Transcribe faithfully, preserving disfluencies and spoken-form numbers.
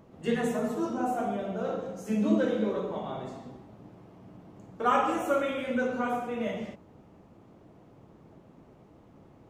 જેને સંસ્કૃત ભાષાની અંદર સિંધુ તરીકે ઓળખવામાં આવે છે. પ્રાચીન સમયની અંદર ખાસ કરીને